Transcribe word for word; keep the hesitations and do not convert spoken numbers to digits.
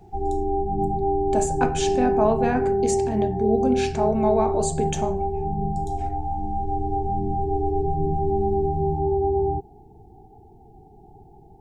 Das Absperrbauwerk ist eine Bogenstaumauer aus Beton.